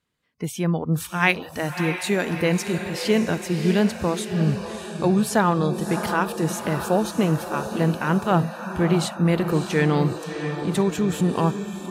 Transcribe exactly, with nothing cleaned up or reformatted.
Det siger Morten Frejl, der er direktør i Danske Patienter til Jyllandsposten, og udsagnet det bekræftes af forskning fra blandt andre British Medical Journal. I to tusind og